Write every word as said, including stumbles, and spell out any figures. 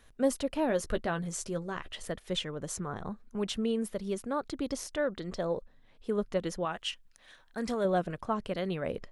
Mister Karras put down his steel latch, said Fisher with a smile, which means that he is not to be disturbed until... He looked at his watch. Until eleven o'clock at any rate.